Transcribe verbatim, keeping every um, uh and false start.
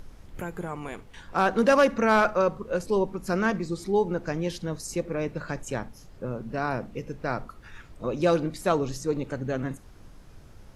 программы. А, ну давай про э, слово пацана, безусловно, конечно, все про это хотят. Э, да, это так. Я уже написала уже сегодня, когда на